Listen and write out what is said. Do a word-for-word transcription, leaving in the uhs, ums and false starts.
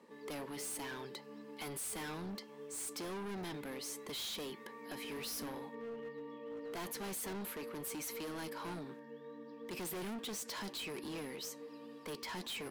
there was sound, and sound still remembers the shape of your soul. That's why some frequencies feel like home, because they don't just touch your ears, they touch your